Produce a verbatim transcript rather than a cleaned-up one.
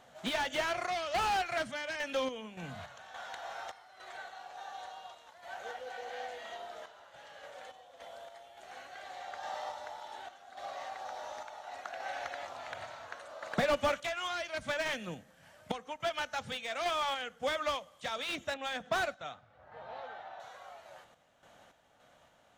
Y allá rodó el referéndum. Pero ¿por qué no hay referéndum? Por culpa de Mata Figueroa, el pueblo chavista en Nueva Esparta.